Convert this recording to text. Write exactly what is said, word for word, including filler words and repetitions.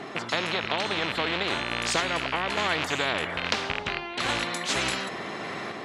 and get all the info you need. Sign up online today.